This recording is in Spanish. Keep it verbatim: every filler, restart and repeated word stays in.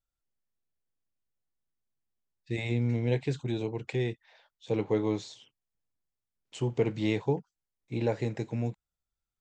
Sí, mira que es curioso porque, o sea, el juego es súper viejo y la gente como